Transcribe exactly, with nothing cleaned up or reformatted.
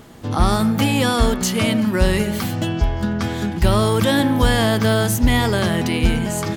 On the old tin roof, golden were those melodies.